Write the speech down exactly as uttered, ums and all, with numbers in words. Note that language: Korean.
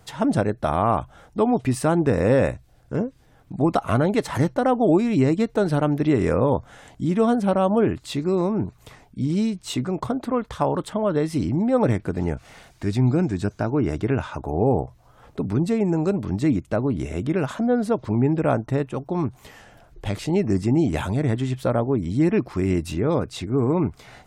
참 잘했다. 너무 비싼데 뭐 안 한 게 잘했다라고 오히려 얘기했던 사람들이에요. 이러한 사람을 지금 이 지금 컨트롤 타워로 청와대에서 임명을 했거든요. 늦은 건 늦었다고 얘기를 하고 또 문제 있는 건 문제 있다고 얘기를 하면서 국민들한테 조금 백신이 늦으니 양해를 해 주십사라고 이해를 구해야지요. 지금